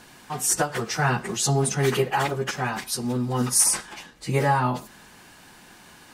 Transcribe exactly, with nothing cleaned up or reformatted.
stuck or trapped, or someone's trying to get out of a trap, someone wants to get out.